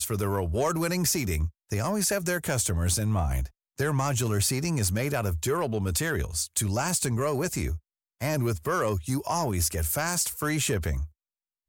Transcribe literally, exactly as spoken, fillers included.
For their award-winning seating, they always have their customers in mind. Their modular seating is made out of durable materials to last and grow with you. And with Burrow, you always get fast, free shipping.